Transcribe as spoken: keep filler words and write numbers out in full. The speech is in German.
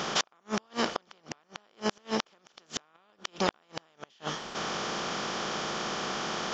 Ambon und den Banda-Inseln kämpfte Saar gegen Einheimische.